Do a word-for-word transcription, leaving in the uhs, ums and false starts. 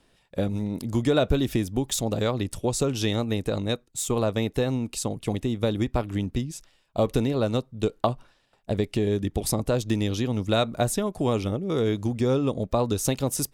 Euh, Google, Apple et Facebook sont d'ailleurs les trois seuls géants de l'Internet sur la vingtaine qui, sont, qui ont été évalués par Greenpeace à obtenir la note de A avec euh, des pourcentages d'énergie renouvelable assez encourageants. Là. Euh, Google, on parle de cinquante-six